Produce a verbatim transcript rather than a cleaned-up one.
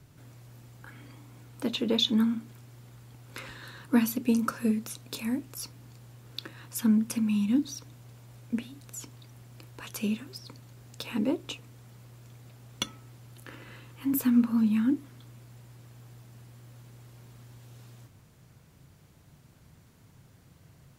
The traditional recipe includes carrots, some tomatoes, beets, potatoes, cabbage, and some bouillon.